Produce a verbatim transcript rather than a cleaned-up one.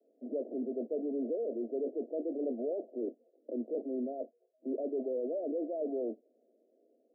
gets into the Federal Reserve. He said, it's the capital of Wall Street, and certainly not the other way around. As I will